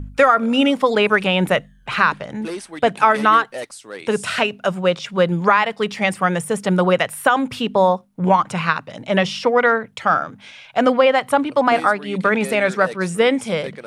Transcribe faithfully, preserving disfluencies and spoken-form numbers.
there are meaningful labor gains that happen, but are not the type of which would radically transform the system the way that some people want to happen in a shorter term. And the way that some people might argue Bernie Sanders represented